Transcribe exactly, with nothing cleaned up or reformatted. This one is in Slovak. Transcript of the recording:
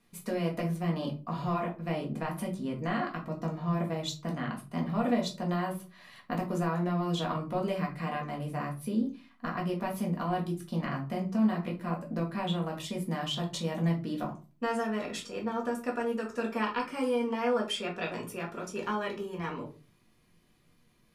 To je tzv. HORVEJ dvadsaťjeden a potom HORVEJ štrnásť. Ten HORVEJ štrnásť má takú zaujímavosť, že on podlieha karamelizácii a ak je pacient alergický na tento, napríklad dokáže lepšie znášať čierne pivo. Na záver ešte jedna otázka, pani doktorka. Aká je najlepšia prevencia proti alergii na much?